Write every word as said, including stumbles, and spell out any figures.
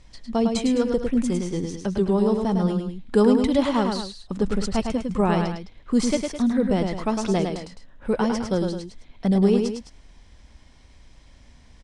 by two of the princesses of the royal family, going to the house of the prospective bride, who sits on her bed cross-legged, her eyes closed, and awaits